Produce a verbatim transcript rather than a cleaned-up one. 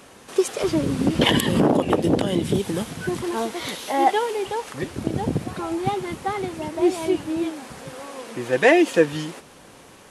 T'es combien de temps elles vivent, non? euh, les dents, les dents. Oui. Les dents. Combien de temps les abeilles elles vivent? Les abeilles, ça vit